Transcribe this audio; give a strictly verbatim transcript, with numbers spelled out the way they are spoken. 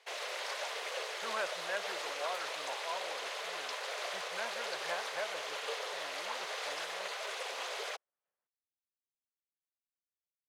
Who hath measured the waters in the hollow of his hand? He's measured the he- heavens with his hand. You know what his hand is?